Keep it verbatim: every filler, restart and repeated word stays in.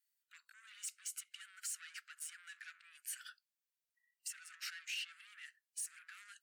покоились постепенно в своих подземных гробницах. Все разрушающее время свергало